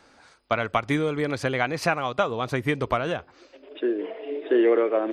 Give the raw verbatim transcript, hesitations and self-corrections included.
para el partido del viernes en Leganés se han agotado, van seiscientos para allá. Sí, sí, yo creo que cada